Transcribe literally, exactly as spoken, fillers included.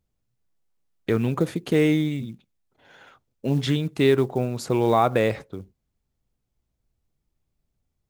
Eu nunca fiquei um dia inteiro com o celular aberto.